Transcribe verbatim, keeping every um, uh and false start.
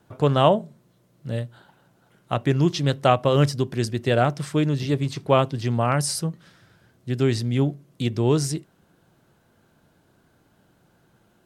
Conal, né? A penúltima etapa antes do presbiterato foi no dia vinte e quatro de março de dois mil e doze.